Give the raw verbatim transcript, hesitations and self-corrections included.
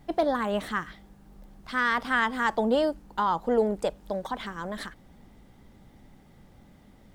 ไม่เป็นไรค่ะทาทาทาตรงที่คุณลุงเจ็บตรงข้อเท้านะคะ